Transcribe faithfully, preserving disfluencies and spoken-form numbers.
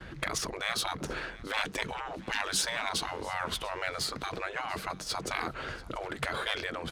Om det är så att V T O paralyseras av vad de stora medlemsstaterna gör för att, så att säga, olika skiljedoms